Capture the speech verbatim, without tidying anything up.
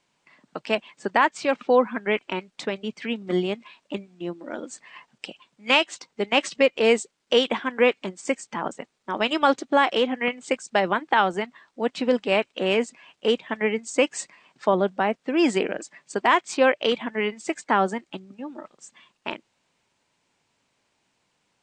Okay, so that's your four hundred twenty-three million in numerals. Okay, next, the next bit is eight hundred six thousand. Now, when you multiply eight hundred six by one thousand, what you will get is eight hundred six followed by three zeros. So that's your eight hundred six thousand in numerals. And